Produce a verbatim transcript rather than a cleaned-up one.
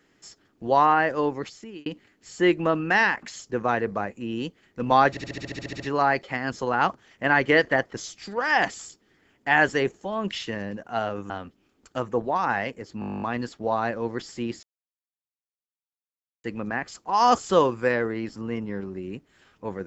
y over c, sigma max divided by E. The moduli cancel out, and I get that the stress as a function of, um, of the y is minus y over c sigma max, also varies linearly over